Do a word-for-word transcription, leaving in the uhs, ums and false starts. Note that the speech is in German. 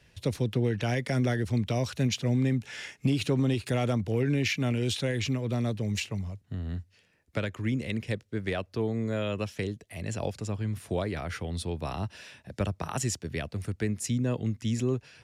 der Photovoltaikanlage vom Dach den Strom nimmt, nicht ob man nicht gerade einen polnischen, einen österreichischen oder einen Atomstrom hat. Mhm. Bei der Green N C A P-Bewertung, äh, da fällt eines auf, das auch im Vorjahr schon so war. Bei der Basisbewertung für Benziner und Diesel,